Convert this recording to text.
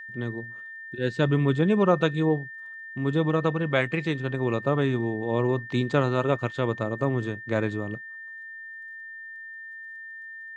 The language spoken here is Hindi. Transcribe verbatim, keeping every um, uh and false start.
अपने को। जैसे अभी मुझे नहीं बोला था कि वो, मुझे बोला था अपनी बैटरी चेंज करने को बोला था भाई वो, और वो तीन चार हजार का खर्चा बता रहा था मुझे गैरेज वाला।